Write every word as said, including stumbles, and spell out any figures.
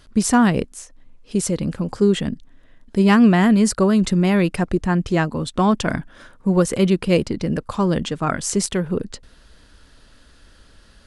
Besides, he said in conclusion, the young man is going to marry Capitan Tiago's daughter, who was educated in the college of our sisterhood.